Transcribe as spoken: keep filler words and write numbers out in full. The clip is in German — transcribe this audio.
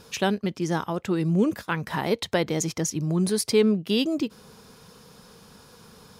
Deutschland mit dieser Autoimmunkrankheit, bei der sich das Immunsystem gegen die